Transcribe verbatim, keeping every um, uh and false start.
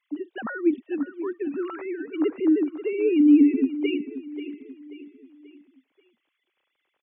December twenty-seventh, fourth of July, Independence Day in the United States.